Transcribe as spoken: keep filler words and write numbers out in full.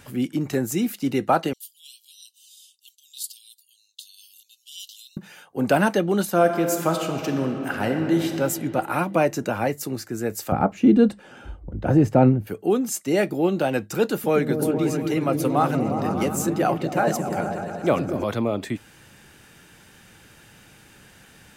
wie intensiv die Debatte im Und dann hat der Bundestag jetzt fast schon still und heimlich das überarbeitete Heizungsgesetz verabschiedet. Und das ist dann für uns der Grund, eine dritte Folge zu diesem Thema zu machen. Denn jetzt sind ja auch Details bekannt. Ja, und heute haben wir natürlich